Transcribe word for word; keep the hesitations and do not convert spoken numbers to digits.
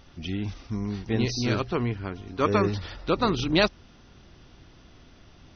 Więc... Nie, nie o to mi chodzi. Dotąd, dotąd miasto